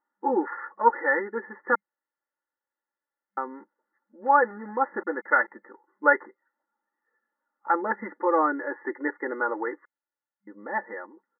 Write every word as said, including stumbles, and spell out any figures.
Oof, okay, this is tough. Um, one, you must have been attracted to him. Like, unless he's put on a significant amount of weight, you met him,